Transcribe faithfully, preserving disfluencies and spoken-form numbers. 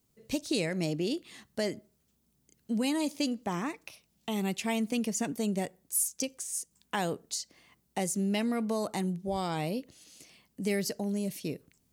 pickier maybe, but when I think back and I try and think of something that sticks out as memorable and why, there's only a few.